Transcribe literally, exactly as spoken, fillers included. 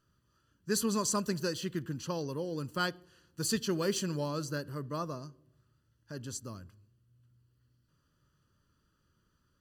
This was not something that she could control at all. In fact, the situation was that her brother had just died.